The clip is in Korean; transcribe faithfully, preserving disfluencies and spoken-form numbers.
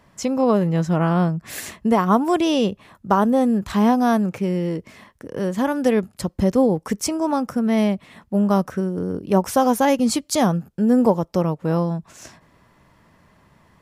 친구거든요, 저랑. 근데 아무리 많은 다양한 그, 그 사람들을 접해도 그 친구만큼의 뭔가 그 역사가 쌓이긴 쉽지 않는 것 같더라고요.